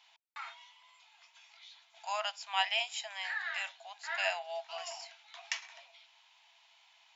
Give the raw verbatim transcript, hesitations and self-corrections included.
город смоленщина иркутская область